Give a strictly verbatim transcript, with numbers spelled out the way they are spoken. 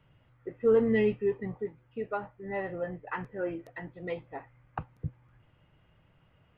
The preliminary group included Cuba, the Netherlands, Antilles and Jamaica.